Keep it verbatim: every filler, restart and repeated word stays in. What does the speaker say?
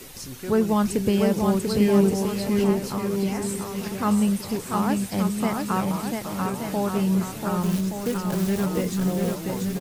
We want to be we able to be able to um, yes, coming to us and set up according um, a little bit more.